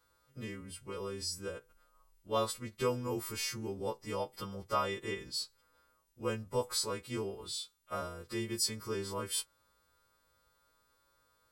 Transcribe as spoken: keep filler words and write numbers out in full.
news, Will, is that whilst we don't know for sure what the optimal diet is, when books like yours, uh, David Sinclair's Life